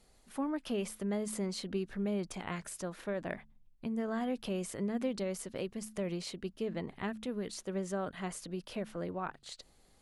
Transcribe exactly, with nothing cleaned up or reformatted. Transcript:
former case, the medicine should be permitted to act still further. In the latter case, another dose of A P U S thirty should be given, after which the result has to be carefully watched.